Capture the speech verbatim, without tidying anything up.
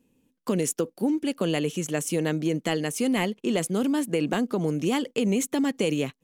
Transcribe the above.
Con esto cumple con la legislación ambiental nacional y las normas del Banco Mundial en esta materia.